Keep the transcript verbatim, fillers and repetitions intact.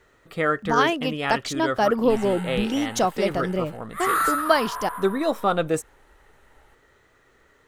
characters and the attitude of Harkisi A N favorite performances. The real fun of this